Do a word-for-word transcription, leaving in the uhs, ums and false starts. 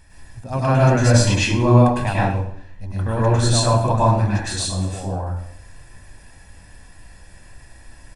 Without undressing, she blew out the candle and curled herself up on the nexus on the floor.